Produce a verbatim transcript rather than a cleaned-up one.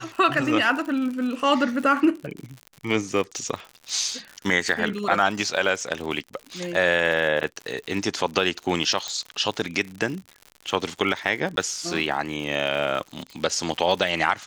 آه، خلّيني بالضبط. قاعدة في ال في الحاضر بتاعنا. بالضبط صح. ماشي أوكي، حلو. أنا دورك. عندي سؤال أسأله لِك بقى. ماشي. آآ ت أنتِ تفضّلي تكوني شخص شاطر جدًا، شاطر في كل حاجة، بس آه. يعني م بس متواضع، يعني عارفة